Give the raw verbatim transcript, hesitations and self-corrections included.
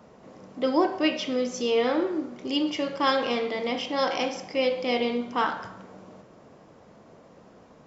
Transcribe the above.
The Woodbridge Museum Lim Chu Kang and The National Equestrian Park